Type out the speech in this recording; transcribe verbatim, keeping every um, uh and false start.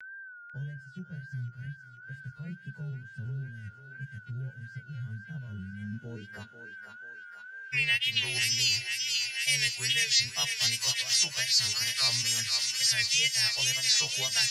Olet supersankari, koska kaikki koulussa luulee, että tuo on se ihan tavallinen poika. Minäkin luulin niin, ennen kuin löysin pappani kotoa supersankarikammioon ja sain tietää olevani sukua